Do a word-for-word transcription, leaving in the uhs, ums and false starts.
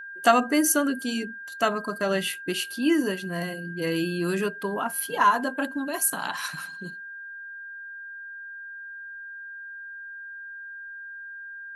Tava pensando que tu tava com aquelas pesquisas, né? E aí hoje eu tô afiada para conversar.